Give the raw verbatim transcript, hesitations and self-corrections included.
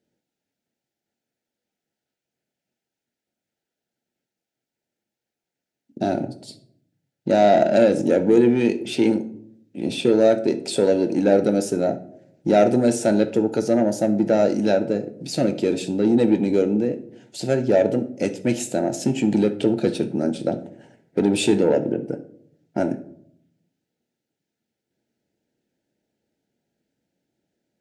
Evet. Ya evet ya böyle bir şeyin şey olarak da etkisi olabilir. İleride mesela yardım etsen laptopu kazanamasan bir daha ileride bir sonraki yarışında yine birini gördüğünde bu sefer yardım etmek istemezsin. Çünkü laptopu kaçırdın önceden. Böyle bir şey de olabilirdi. Hani